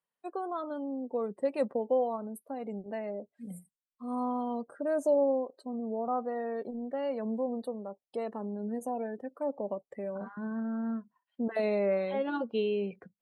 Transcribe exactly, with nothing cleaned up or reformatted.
출근하는 걸 되게 버거워하는 스타일인데 네. 아 그래서 저는 워라밸인데 연봉은 좀 낮게 받는 회사를 택할 것 같아요. 아. 네. 체력이 그